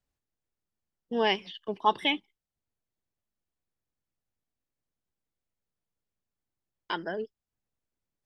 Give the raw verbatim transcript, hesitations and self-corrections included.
Ouais, je comprends. Après, ah bah oui.